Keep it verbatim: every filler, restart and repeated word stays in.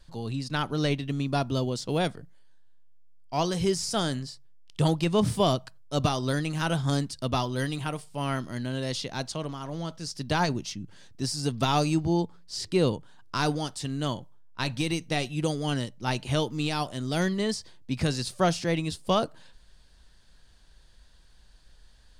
He's not related to me by blood whatsoever. All of his sons don't give a fuck about learning how to hunt, about learning how to farm, or none of that shit. I told him, I don't want this to die with you. This is a valuable skill. I want to know. I get it that you don't want to like help me out and learn this because it's frustrating as fuck.